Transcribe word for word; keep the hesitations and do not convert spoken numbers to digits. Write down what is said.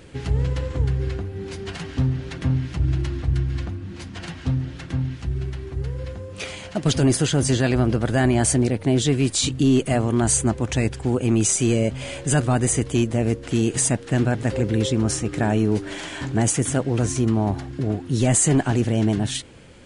A poštovani slušalci, želim vam dobar dan, ja sam Ira Knežević i evo nas na početku emisije za dvadeset deveti septembar, dakle bližimo se kraju meseca, ulazimo u jesen, ali vreme naš